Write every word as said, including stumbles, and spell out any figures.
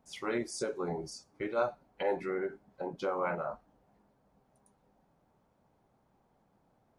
three siblings: Peter, Andrew and Joanna.